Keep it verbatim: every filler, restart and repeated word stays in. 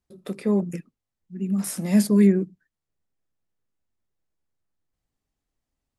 ちょっと興味ありますね。そういう。